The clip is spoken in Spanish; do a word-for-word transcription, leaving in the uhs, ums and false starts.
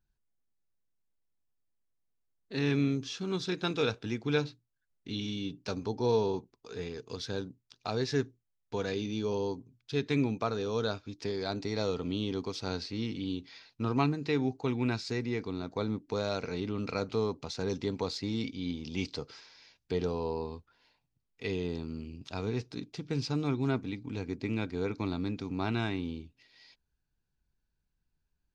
Em, yo no soy tanto de las películas y tampoco, eh, o sea, a veces por ahí digo, che, tengo un par de horas, viste, antes de ir a dormir o cosas así, y normalmente busco alguna serie con la cual me pueda reír un rato, pasar el tiempo así y listo. Pero, em, a ver, estoy, estoy pensando en alguna película que tenga que ver con la mente humana.